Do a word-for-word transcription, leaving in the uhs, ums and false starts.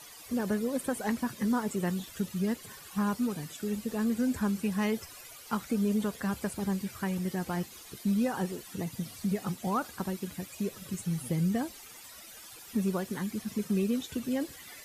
Genau, aber so ist das einfach immer, als sie dann studiert haben oder ins Studium gegangen sind, haben sie halt auch den Nebenjob gehabt, das war dann die freie Mitarbeit hier, also vielleicht nicht hier am Ort, aber jedenfalls hier auf diesem Sender. Sie wollten eigentlich was mit Medien studieren,